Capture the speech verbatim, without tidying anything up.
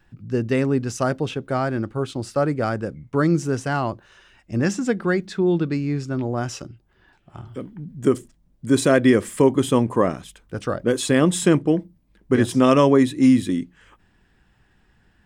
the Daily Discipleship Guide and a Personal Study Guide that brings this out. And this is a great tool to be used in a lesson. Uh, the This idea of focus on Christ. That's right. That sounds simple, but yes. It's not always easy.